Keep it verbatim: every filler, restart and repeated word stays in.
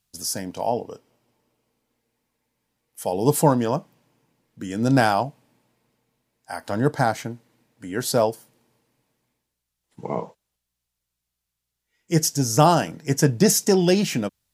is the same to all of it. Follow the formula, be in the now, act on your passion, be yourself. Wow. It's designed, it's a distillation of